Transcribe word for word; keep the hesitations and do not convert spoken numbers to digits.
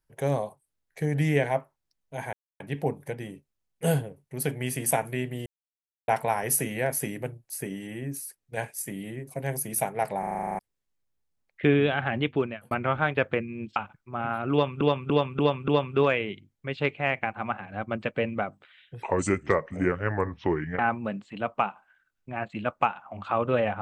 ก็คือดีอะครับอาหารญี่ปุ่นก็ดีรู้สึกมีสีสันดีมีหลากหลายสีอะสีมันสีนะสีค่อนข้างสีสันหลากหลายคืออือาหารญี่ปุ่นเนี่ยมันค่อนข้างจะเป็นปะมาร่วมร่วมร่วมร่วมร่วมด้วยไม่ใช่แค่การทำอาหารนะครับมันจะเป็นแบบเขาจะจัดเรียงให้มันสวยงาม งามเหมือนศิลปะงานศิลปะของเขาด้วยอะครับ